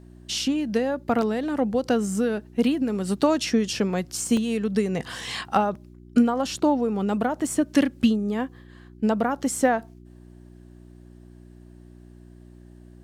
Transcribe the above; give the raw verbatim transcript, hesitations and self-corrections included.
ще йде паралельна робота з рідними, з оточуючими цієї людини. Налаштовуємо набратися терпіння, набратися